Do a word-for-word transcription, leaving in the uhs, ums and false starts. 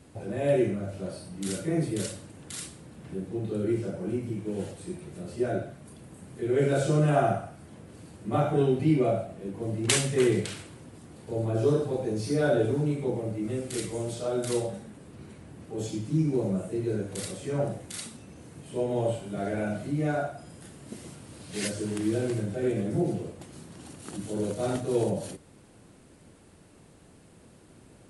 tener y nuestras divergencias desde el punto de vista político, circunstancial, pero es la zona más productiva, el continente con mayor potencial, el único continente con saldo positivo en materia de exportación. Somos la garantía de la seguridad alimentaria en el mundo y por lo tanto